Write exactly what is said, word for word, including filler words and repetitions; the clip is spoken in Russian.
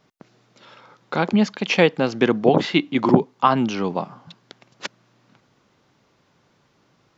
как мне скачать на сбербоксе игру анджела